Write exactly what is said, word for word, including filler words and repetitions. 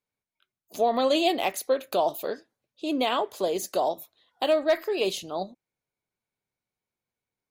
Formerly an expert golfer, he now plays golf at a recreational